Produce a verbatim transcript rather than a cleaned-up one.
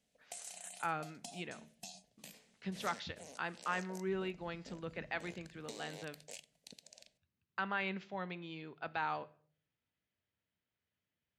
um, you know, construction. I'm I'm really going to look at everything through the lens of, am I informing you about